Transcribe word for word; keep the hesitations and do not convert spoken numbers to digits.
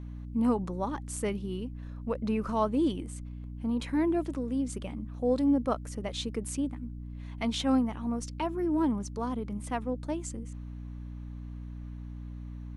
"No blots," said he. "What do you call these?" And he turned over the leaves again, holding the book so that she could see them, and showing that almost every one was blotted in several places.